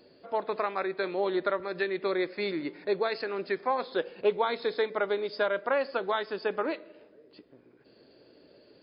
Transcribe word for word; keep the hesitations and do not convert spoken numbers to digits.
rapporto tra marito e moglie, tra genitori e figli, e guai se non ci fosse, e guai se sempre venisse repressa, guai se sempre...